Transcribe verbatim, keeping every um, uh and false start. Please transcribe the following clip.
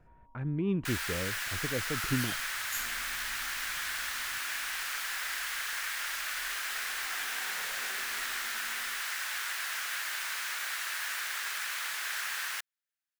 I mean to say, I think I said too much.